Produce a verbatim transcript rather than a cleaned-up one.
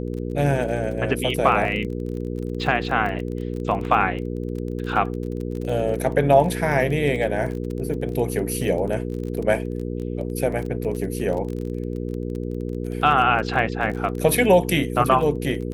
เออๆมันจะมีฝ่ายใช่ๆสองฝ่ายครับเออครับเป็นน้องชายนี่เองอะนะรู้สึกเป็นตัวเขียวๆนะถูกไหมใช่ไหมเป็นตัวเขียวๆอ่าใช่ใช่ครับเขาชื่อโลกิเขาชื่อโลกิ